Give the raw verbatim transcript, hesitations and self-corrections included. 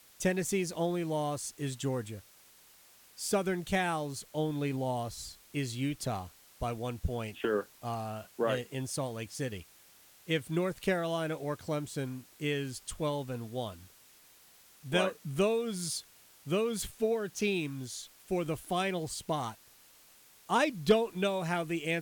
Tennessee's only loss is Georgia. Southern Cal's only loss is Utah by one point. Sure. Uh, right. in Salt Lake City. If North Carolina or Clemson is twelve and one, the, right. those those four teams for the final spot, I don't know how the